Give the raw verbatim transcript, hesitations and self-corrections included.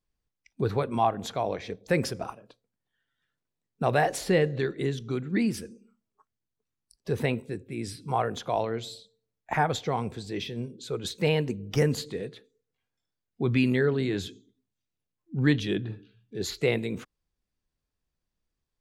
with what modern scholarship thinks about it. Now, that said, there is good reason to think that these modern scholars have a strong position, so to stand against it would be nearly as rigid as standing for